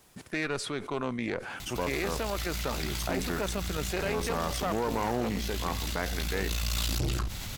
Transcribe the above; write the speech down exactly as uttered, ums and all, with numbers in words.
ter a sua economia, porque essa é uma questão. A educação financeira ainda é um fator.